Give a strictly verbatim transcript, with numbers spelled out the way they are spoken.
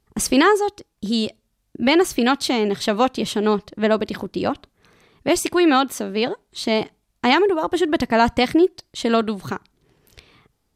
הספינה הזאת היא בין הספינות שנחשבות ישנות ולא בטיחותיות, ויש סיכוי מאוד סביר שהיה מדובר פשוט בתקלה טכנית שלא דווחה.